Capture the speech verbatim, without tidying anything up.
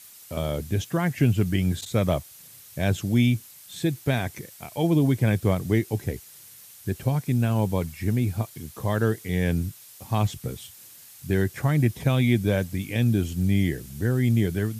uh, distractions are being set up as we sit back. Over the weekend, I thought, wait, okay, they're talking now about Jimmy Carter in hospice. They're trying to tell you that the end is near, very near. They're